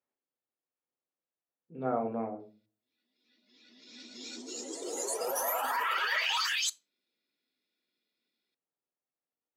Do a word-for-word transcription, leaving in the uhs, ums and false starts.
Não, não.